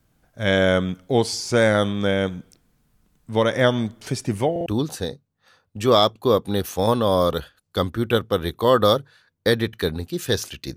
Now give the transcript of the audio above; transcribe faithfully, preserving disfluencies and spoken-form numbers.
eh, och sen eh, var det en festival. Tools हैं जो आपको अपने फ़ोन और कंप्यूटर पर रिकॉर्ड और एडिट करने की फैसिलिटी